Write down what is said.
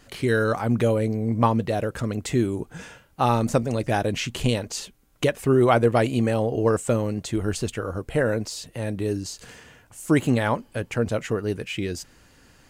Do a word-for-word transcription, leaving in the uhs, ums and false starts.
here, I'm going, mom and dad are coming too, um, something like that. And she can't get through either by email or phone to her sister or her parents and is freaking out. It turns out shortly that she is